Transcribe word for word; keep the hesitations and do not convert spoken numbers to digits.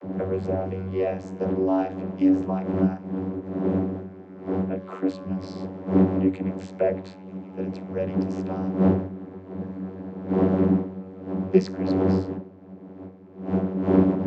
A resounding yes that life is like that. At Christmas, you can expect that it's ready to start. This Christmas.